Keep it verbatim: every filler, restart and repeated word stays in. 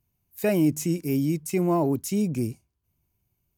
fẹ̀yìntì èyí tí wọn ò tí ì gé.